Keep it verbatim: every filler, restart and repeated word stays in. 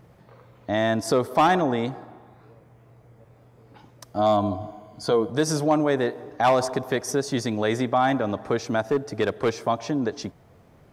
And so finally, um, so this is one way that Alice could fix this, using lazy bind on the push method to get a push function that she